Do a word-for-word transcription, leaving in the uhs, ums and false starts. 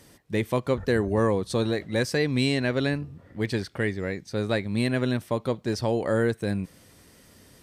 they fuck up their world. So like, let's say me and Evelyn, which is crazy, right? So it's like me and Evelyn fuck up this whole earth, and